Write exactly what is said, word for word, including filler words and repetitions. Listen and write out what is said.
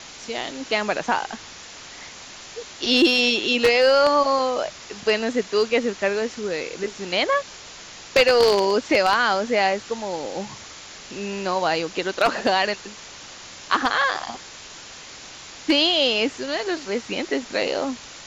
queda embarazada. Y, y luego, bueno, se tuvo que hacer cargo de su, de su nena, pero se va, o sea, es como, no va, yo quiero trabajar. Entonces, ajá, sí, es uno de los recientes, creo.